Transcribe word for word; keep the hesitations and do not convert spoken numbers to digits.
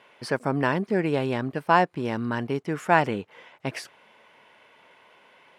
are from nine thirty a m to five p m Monday through Friday. Ex-